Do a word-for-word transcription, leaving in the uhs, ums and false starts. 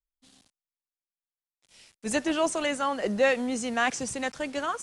Vous êtes toujours sur les ondes de Musimax. C'est notre grand